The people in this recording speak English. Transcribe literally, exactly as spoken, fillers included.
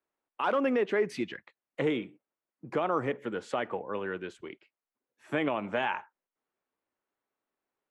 I don't think they trade Cedric. Hey, Gunnar hit for the cycle earlier this week. Thing on that.